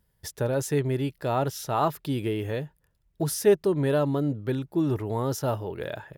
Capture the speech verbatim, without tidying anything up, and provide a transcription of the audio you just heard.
इस तरह से मेरी कार साफ़ की गई है, उससे तो मेरा मन बिलकुल रुआँसा हो गया है।